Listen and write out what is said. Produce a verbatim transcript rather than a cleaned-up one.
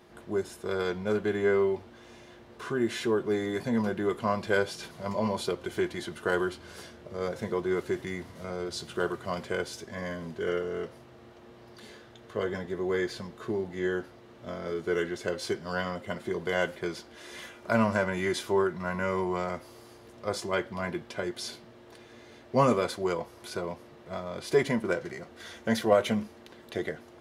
with uh, another video pretty shortly. I think I'm going to do a contest. I'm almost up to fifty subscribers. Uh, I think I'll do a fifty uh, subscriber contest, and uh, probably going to give away some cool gear uh, that I just have sitting around. I kind of feel bad because I don't have any use for it, and I know uh, us like-minded types, one of us will. So uh, stay tuned for that video. Thanks for watching. Take care.